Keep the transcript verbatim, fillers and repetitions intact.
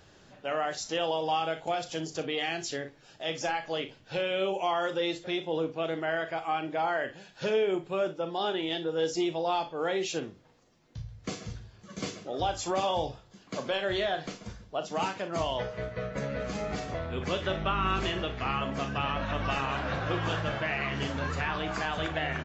There are still a lot of questions to be answered. Exactly who are these people who put America on guard? Who put the money into this evil operation? Well, let's roll. Or better yet, let's rock and roll. Who put the bomb in the bomb, ba bomb, ba bomb? Who put the band in the tally, tally band?